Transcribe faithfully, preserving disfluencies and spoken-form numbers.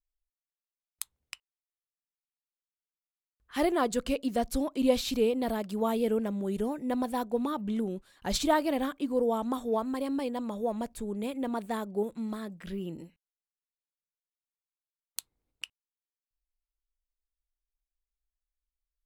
Harĩ na njoke ithatũ iria cirĩ na rangi wa yellow na mũiro na mathangũ ma blue ciragerera igũrũ wa mahũa marĩa marĩ na mahũa matune na mathangũ ma green.